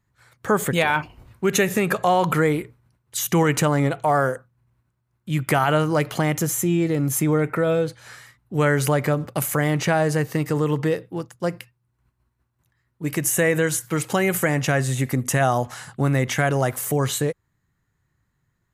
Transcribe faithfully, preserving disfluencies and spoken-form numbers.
perfectly. Yeah. Which I think all great storytelling and art, you gotta like plant a seed and see where it grows. Whereas like a, a franchise, I think a little bit with like, we could say there's there's plenty of franchises you can tell when they try to like force it